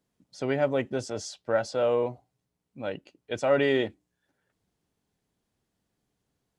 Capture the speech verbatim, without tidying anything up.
so we have like this espresso, like it's already,